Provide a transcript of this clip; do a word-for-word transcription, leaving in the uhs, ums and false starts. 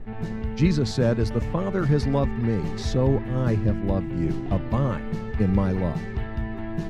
Jesus said, "As the Father has loved me, so I have loved you. Abide in my love."